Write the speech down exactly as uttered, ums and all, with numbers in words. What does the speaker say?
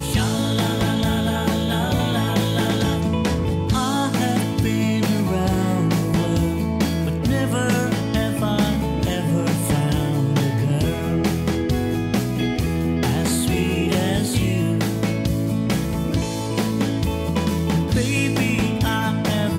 Baby, I have